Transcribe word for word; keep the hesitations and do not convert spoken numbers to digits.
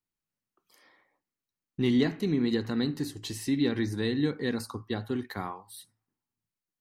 Negli attimi immediatamente successivi al risveglio era scoppiato il caos.